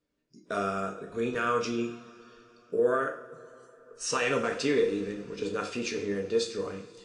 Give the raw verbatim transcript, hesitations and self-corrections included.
uh, green algae, or cyanobacteria even, which is not featured here in this drawing,